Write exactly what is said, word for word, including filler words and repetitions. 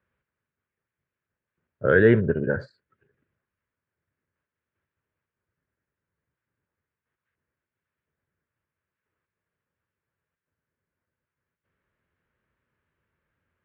Öyleyimdir biraz.